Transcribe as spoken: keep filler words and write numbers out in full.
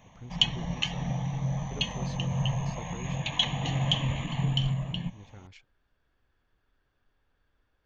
The principal himself could have foreseen the separation from Natasha.